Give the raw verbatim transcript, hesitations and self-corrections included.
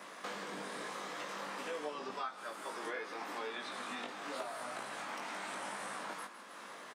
You do one at the back, I've got the rates on for you.